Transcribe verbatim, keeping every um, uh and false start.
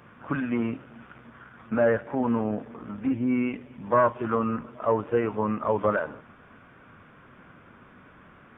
كل ما يكون به باطل أو زيغ أو ضلال.